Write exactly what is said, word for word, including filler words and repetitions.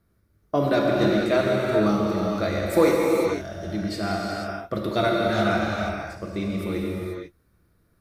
Oh, menjadikan ruang terbuka ya, void. Nah, jadi bisa pertukaran udara seperti ini void.